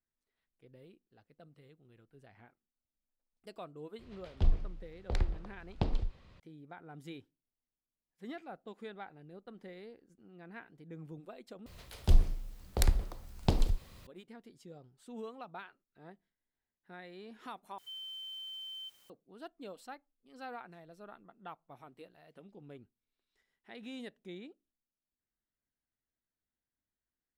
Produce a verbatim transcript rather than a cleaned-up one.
Cái đấy là cái tâm thế của người đầu tư dài hạn. Thế còn đối với những người mà có tâm thế đầu tư ngắn hạn ấy, thì bạn làm gì? Thứ nhất là tôi khuyên bạn là nếu tâm thế ngắn hạn thì đừng vùng vẫy chống và đi theo thị trường. Xu hướng là bạn đấy, hãy học học. Có rất nhiều sách. Những giai đoạn này là giai đoạn bạn đọc và hoàn thiện lại hệ thống của mình. Hãy ghi nhật ký.